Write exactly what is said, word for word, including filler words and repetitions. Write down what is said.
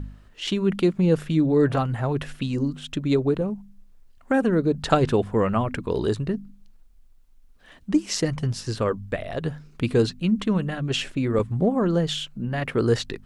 She would give me a few words on how it feels to be a widow. Rather a good title for an article, isn't it? These sentences are bad because into an atmosphere of more or less naturalistic